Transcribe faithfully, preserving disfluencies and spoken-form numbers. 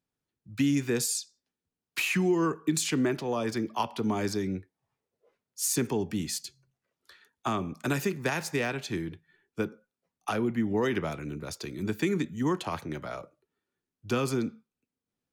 be this pure instrumentalizing, optimizing, simple beast. Um, and I think that's the attitude that I would be worried about in investing. And the thing that you're talking about doesn't